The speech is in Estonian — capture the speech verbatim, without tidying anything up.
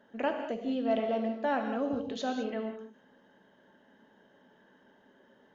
Rattakiiver elementaarne ohutusabinõu.